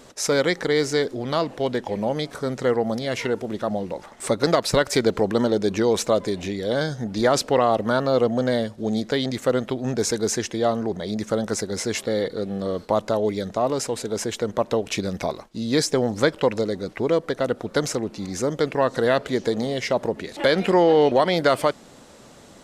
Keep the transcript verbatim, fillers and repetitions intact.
să recreeze un alt pod economic între România și Republica Moldova. Făcând abstracție de problemele de geostrategie, diaspora armeană rămâne unită indiferent unde se găsește ea în lume, indiferent că se găsește în partea orientală sau se găsește în partea occidentală. Este un vector de legătură pe care putem să-l utilizăm pentru a crea prietenie și apropiere. Pentru oamenii de afaceri